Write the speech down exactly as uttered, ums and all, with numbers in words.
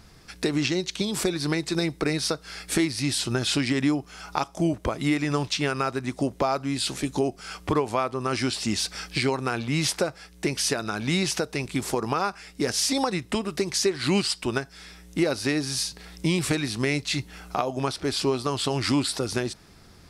Teve gente que, infelizmente, na imprensa fez isso, né? Sugeriu a culpa, e ele não tinha nada de culpado, e isso ficou provado na justiça. Jornalista tem que ser analista, tem que informar e, acima de tudo, tem que ser justo, né? E, às vezes, infelizmente, algumas pessoas não são justas, né?